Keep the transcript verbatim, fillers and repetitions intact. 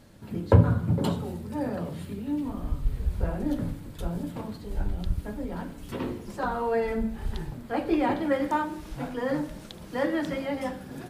Knæsmer, skole og film og børne, børneforestillinger, hvad ved jeg. Så øh, rigtig hjertelig velkommen. Jeg glæder, glæder mig at se jer her.